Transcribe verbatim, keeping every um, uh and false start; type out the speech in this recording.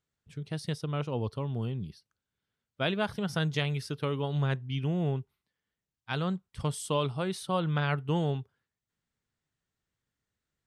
چون کسی اصلا براش آواتار مهم نیست. ولی وقتی مثلا جنگ ستارگان اومد بیرون، الان تا سالهای سال مردم